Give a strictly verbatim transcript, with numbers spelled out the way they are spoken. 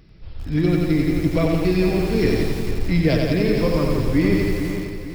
Διότι υπάρχουν και δημορφίες. Οι γιατροί, οι φαρμακοποιοί,